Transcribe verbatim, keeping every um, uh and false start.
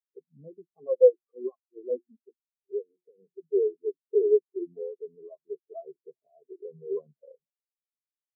But maybe some of those corrupt relationships when things the boys look forward to more than the loveless lives they had when they weren't home.